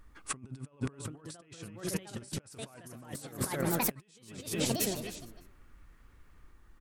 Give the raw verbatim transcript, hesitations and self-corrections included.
from the developer's workstation with the specified remote server.